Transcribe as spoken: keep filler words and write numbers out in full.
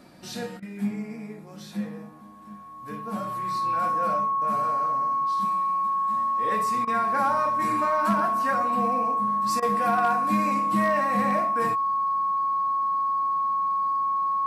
Σε πλήγωσε, δεν πάβεις να αγαπάς. Έτσι η αγάπη μάτια μου σε κάνει και